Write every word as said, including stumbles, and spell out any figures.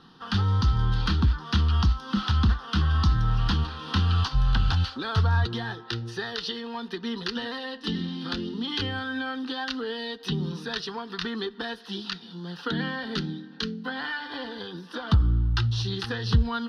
Love a girl, say she want to be me lady. And me alone girl waiting. Say she want to be me bestie, my friend, friend. So she say she want